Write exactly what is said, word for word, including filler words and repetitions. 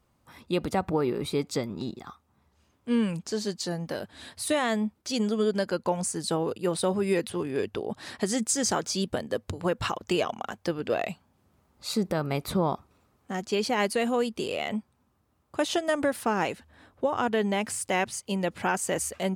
也比较不会有一些争议啊。嗯，这是真的。虽然进入那个公司之后有时候会越做越多，可是至少基本的不会跑掉嘛，对不对？是的，没错。那接下来最后一点 Question number five What are the next steps in the process and